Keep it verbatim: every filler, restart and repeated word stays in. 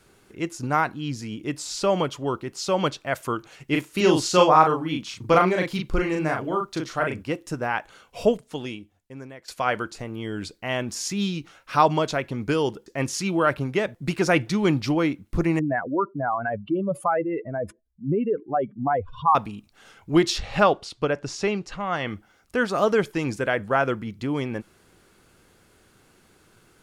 It's not easy. It's so much work. It's so much effort. It feels so out of reach. But I'm going to keep putting in that work to try to get to that, hopefully in the next five or ten years, and see how much I can build and see where I can get, because I do enjoy putting in that work now, and I've gamified it and I've made it like my hobby, which helps. But at the same time, there's other things that I'd rather be doing than